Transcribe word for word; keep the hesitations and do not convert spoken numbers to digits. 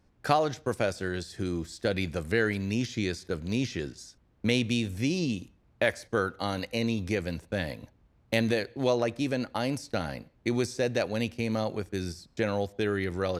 College professors who study the very nichiest of niches may be the expert on any given thing. And that, well, like even Einstein, it was said that when he came out with his general theory of relativity,